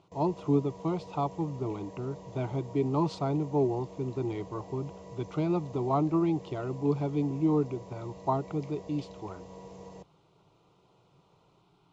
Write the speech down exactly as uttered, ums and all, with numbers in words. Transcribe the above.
All through the first half of the winter, there had been no sign of a wolf in the neighborhood, the trail of the wandering caribou having lured them far to the eastward.